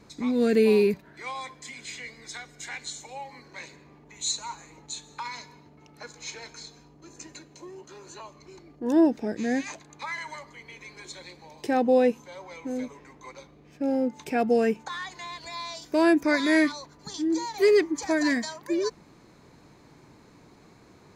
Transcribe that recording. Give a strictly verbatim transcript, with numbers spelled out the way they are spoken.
Woody. Your teachings have transformed me. Besides, I have checks with little poodles on them. Oh, partner. I won't be needing this anymore. Cowboy. Farewell, oh. fellow do-gooder. Fellow cowboy. Bye, Man Ray. Bye, partner. Wow, we did it, did it partner.